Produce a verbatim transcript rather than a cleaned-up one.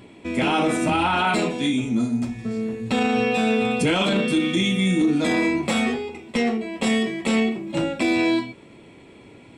Gotta fight a demon, tell him to leave you alone.